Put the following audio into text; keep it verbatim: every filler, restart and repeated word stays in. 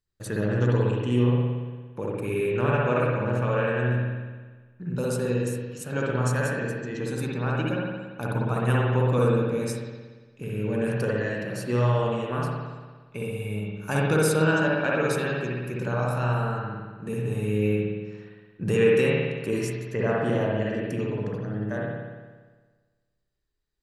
asesoramiento cognitivo porque no van a poder responder favorablemente. Entonces, quizás lo que más se hace es utilización sistemática, acompañado un poco de lo que es, eh, bueno, esto de la meditación y demás. Eh, hay personas, hay, hay profesionales que, que trabajan desde D B T, que es terapia dialéctico comportamental,